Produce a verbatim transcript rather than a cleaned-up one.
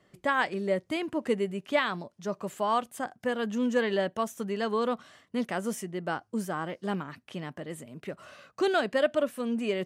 il tempo che dedichiamo, gioco forza, per raggiungere il posto di lavoro nel caso si debba usare la macchina, per esempio. Con noi per approfondire